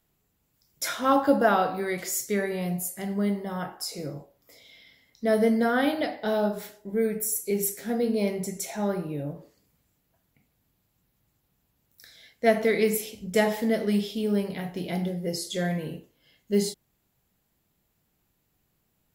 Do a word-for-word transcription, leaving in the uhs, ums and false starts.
talk about your experience and when not to. Now, the Nine of Roots is coming in to tell you that there is definitely healing at the end of this journey. This